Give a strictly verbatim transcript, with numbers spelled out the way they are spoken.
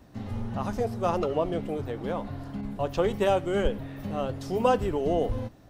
학생 수가 한 오만 명 정도 되고요. 어, 저희 대학을 어, 두 마디로